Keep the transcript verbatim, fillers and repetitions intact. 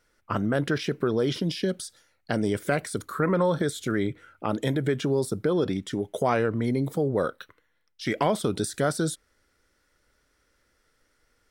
on mentorship relationships and the effects of criminal history on individuals' ability to acquire meaningful work. She also discusses